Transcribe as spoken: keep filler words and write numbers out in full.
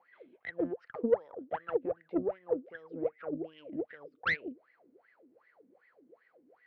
And it's cool. When I get into it, it feels right for me. It feels great.